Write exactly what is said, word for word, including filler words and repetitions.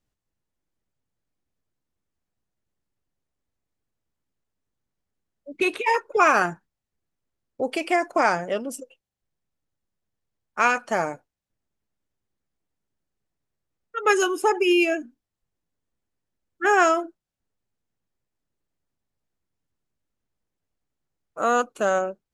O que que é aquá? O que que é aquá? Eu não sei. Ah, tá. Ah, mas eu não sabia. Não. Ah, tá.